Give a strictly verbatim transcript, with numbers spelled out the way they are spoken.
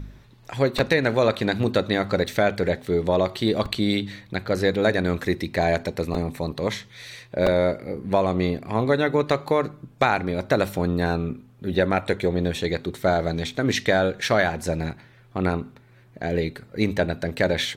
hogyha tényleg valakinek mutatni akar egy feltörekvő valaki, akinek azért legyen önkritikája, tehát ez nagyon fontos, valami hanganyagot, akkor bármi a telefonján ugye már tök jó minőséget tud felvenni, és nem is kell saját zene, hanem elég interneten keres